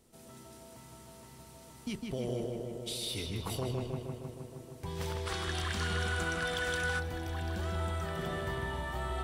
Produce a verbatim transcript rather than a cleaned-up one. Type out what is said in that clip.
一波闲空。